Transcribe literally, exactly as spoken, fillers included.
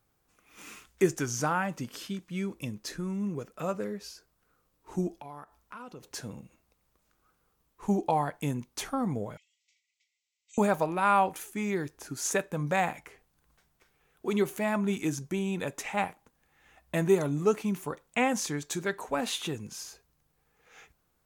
is designed to keep you in tune with others who are out of tune, who are in turmoil, who have allowed fear to set them back. When your family is being attacked and they are looking for answers to their questions.